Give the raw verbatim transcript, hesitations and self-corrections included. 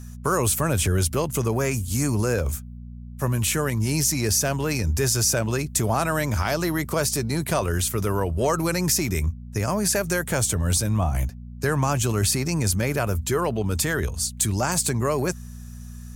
Burrow's furniture is built for the way you live. From ensuring easy assembly and disassembly to honoring highly requested new colors for their award-winning seating, they always have their customers in mind. Their modular seating is made out of durable materials to last and grow with.